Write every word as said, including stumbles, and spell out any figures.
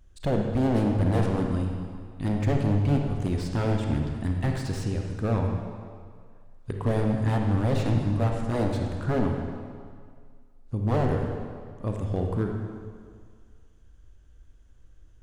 Start beaming benevolently, and drinking deep of the astonishment and ecstasy of the girl, the grim admiration and rough thanks of the colonel, the wonder of the whole group.